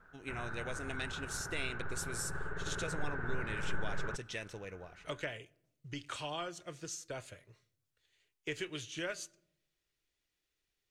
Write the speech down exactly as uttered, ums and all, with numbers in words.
you know, there wasn't a mention of stain, but this was, she just doesn't want to ruin it if she watches it. What's a gentle way to wash it? Okay, because of the stuffing, if it was just